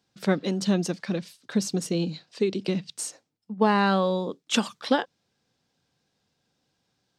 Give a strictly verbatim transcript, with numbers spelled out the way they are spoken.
from in terms of kind of Christmassy foodie gifts? Well, chocolate.